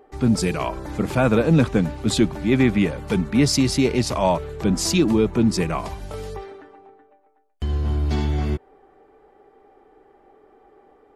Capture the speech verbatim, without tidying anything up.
punt z a. Vir verdere inligting besoek w w w punt b c c s a punt co punt z a.